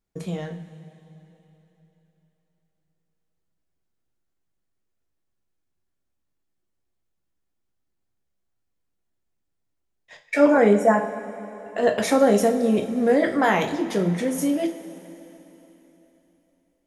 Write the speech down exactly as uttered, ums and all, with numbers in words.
天，稍等一下，呃，稍等一下，你你们买一整只鸡为